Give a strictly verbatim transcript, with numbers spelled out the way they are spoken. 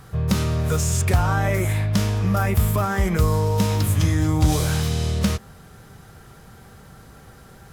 The sky, my final view.